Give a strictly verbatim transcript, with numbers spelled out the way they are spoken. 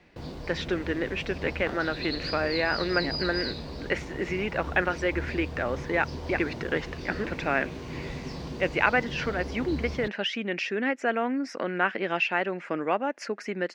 Das stimmt, den Lippenstift erkennt man auf jeden Fall, ja. Und man, ja. man es, sie sieht auch einfach sehr gepflegt aus. Ja, ja. Gebe ich dir recht. Ja, mhm. total. Ja, sie arbeitete schon als Jugendliche in verschiedenen Schönheitssalons und nach ihrer Scheidung von Robert zog sie mit